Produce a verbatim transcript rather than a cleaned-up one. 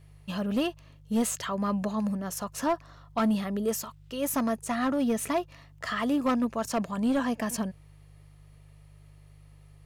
उनीहरूले यस ठाउँमा बम हुन सक्छ अनि हामीले सकेसम्म चाँडो यसलाई खाली गर्नुपर्छ भनिरहेका छन्।